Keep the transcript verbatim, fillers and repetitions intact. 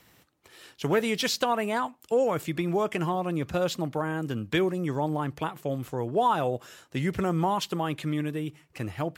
So whether you're just starting out or if you've been working hard on your personal brand and building your online platform for a while, the Youpreneur Mastermind community can help